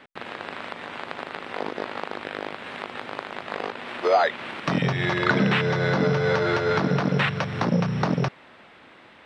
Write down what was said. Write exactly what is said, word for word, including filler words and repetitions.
Like, yeah.